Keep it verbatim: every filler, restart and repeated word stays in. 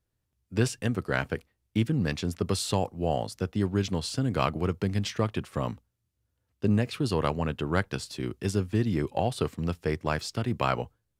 This infographic even mentions the basalt walls that the original synagogue would have been constructed from. The next result I want to direct us to is a video also from the Faith Life Study Bible,